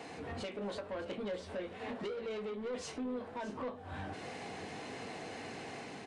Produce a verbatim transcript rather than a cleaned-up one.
Siyempre mo sa fourteen years pa eh. Di eleven years yung ano.